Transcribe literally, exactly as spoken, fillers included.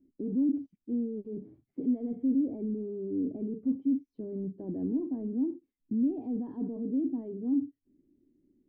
Et donc, c'est, c'est- la, la série, elle est, elle est focus sur une histoire d'amour, par exemple, mais elle va aborder, par exemple,